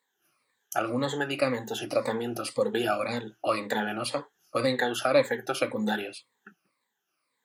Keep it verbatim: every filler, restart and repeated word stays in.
Algunos medicamentos y tratamientos por vía oral o intravenosa pueden causar efectos secundarios.